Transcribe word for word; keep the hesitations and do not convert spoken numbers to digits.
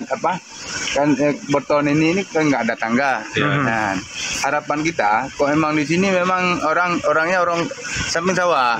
apa kan eh, beton ini ini kan nggak ada tangga. Yeah. Nah, harapan kita kok emang di sini memang orang orangnya orang samping sawah.